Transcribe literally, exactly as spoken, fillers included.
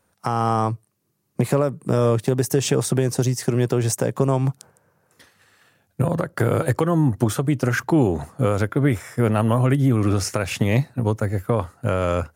A Michale, chtěl byste ještě o sobě něco říct, kromě toho, že jste ekonom? No tak ekonom působí trošku, řekl bych, na mnoho lidí strašně, nebo tak jako